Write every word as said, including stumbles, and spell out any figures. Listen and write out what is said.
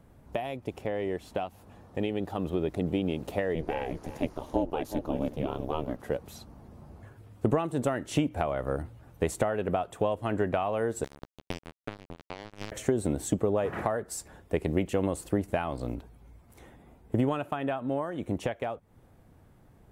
bag to carry your stuff, and even comes with a convenient carry bag to take the whole bicycle with you on longer trips. The Bromptons aren't cheap, however. They start at about twelve hundred dollars. Extras and the super light parts, they can reach almost three thousand dollars. If you want to find out more, you can check out